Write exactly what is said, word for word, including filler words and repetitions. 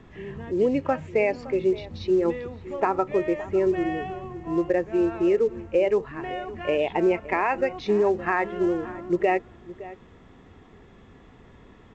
O único acesso que a gente tinha ao que estava acontecendo no, no Brasil inteiro era o rádio. É, a minha casa tinha o rádio no lugar...